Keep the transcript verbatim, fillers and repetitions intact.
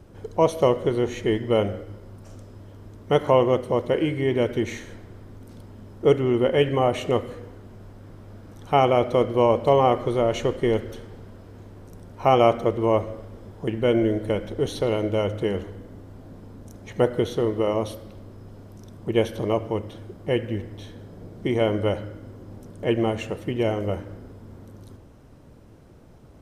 asztalközösségben, meghallgatva a Te igédet is, örülve egymásnak, hálát adva a találkozásokért, hálát adva, hogy bennünket összerendeltél, és megköszönve azt, hogy ezt a napot együtt, pihenve, egymásra figyelve,